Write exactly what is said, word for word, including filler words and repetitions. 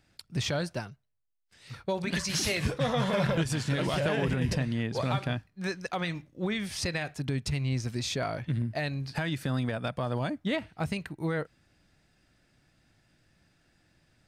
The show's done. Well, because he said... this is new. Okay. I thought we were doing ten years, well, but okay. I, the, the, I mean, we've set out to do ten years of this show. Mm-hmm. And how are you feeling about that, by the way? Yeah, I think we're...